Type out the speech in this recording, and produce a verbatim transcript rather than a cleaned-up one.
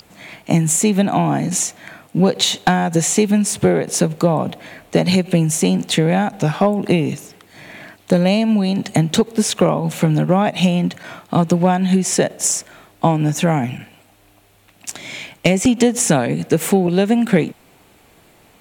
and seven eyes, which are the seven spirits of God that have been sent throughout the whole earth. The Lamb went and took the scroll from the right hand of the one who sits on the throne. As he did so, the four living creatures